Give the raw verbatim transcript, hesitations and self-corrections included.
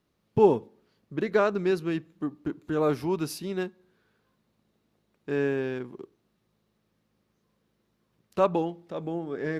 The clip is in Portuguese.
Pô, obrigado mesmo aí por- por- pela ajuda, assim, né? É, tá bom, tá bom. É,